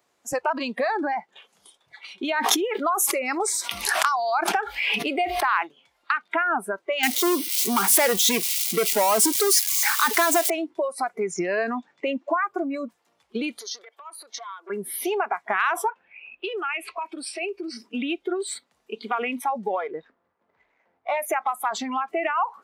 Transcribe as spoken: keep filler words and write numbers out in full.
Você tá brincando, é? E aqui nós temos a horta e detalhe, a casa tem aqui uma série de depósitos, a casa tem poço artesiano, tem quatro mil litros de depósito de água em cima da casa e mais quatrocentos litros equivalentes ao boiler. Essa é a passagem lateral